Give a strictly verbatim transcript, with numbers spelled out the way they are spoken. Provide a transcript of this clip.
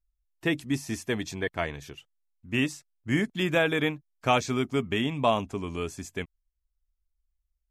tek bir sistem içinde kaynaşır. Biz, büyük liderlerin karşılıklı beyin bağıntılılığı sistemi